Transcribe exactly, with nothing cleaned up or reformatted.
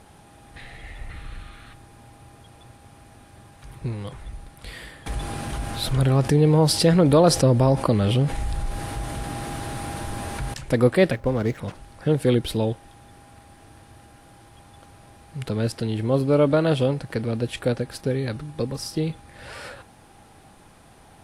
No. Som relatívne mohol stiahnuť dole z toho balkona, že? Tak okej, okay, tak poďme rýchlo. Hen Philips low. To mesto nič moc dorobené, že? Také dva déčka textury a blbosti.